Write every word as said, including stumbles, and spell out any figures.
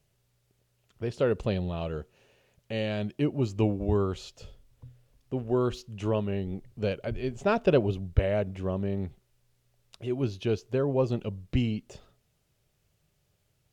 they started playing louder, and it was the worst, the worst drumming that, it's not that it was bad drumming. It was just, there wasn't a beat